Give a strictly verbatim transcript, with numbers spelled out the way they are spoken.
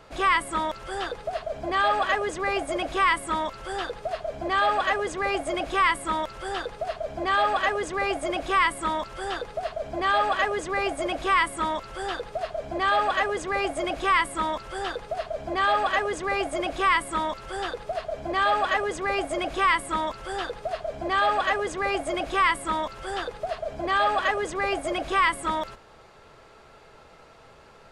Castle. No, I was raised in a castle. No, I was raised in a castle. No, I was raised in a castle. No, I was raised in a castle. No, I was raised in a castle. No, I was raised in a castle. No, I was raised in a castle. No, I was raised in a castle. No, I was raised in a castle.